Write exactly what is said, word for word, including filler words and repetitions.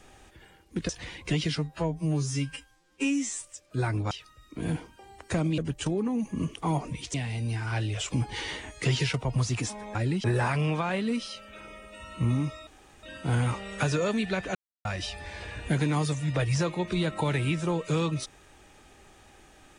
Griechische Popmusik ist langweilig. Kamille Betonung auch nicht. Ja, ja, griechische Popmusik ist langweilig. Langweilig? Hm. Ja, also irgendwie bleibt alles gleich. Ja, genauso wie bei dieser Gruppe hier, Corre Hydro, irgend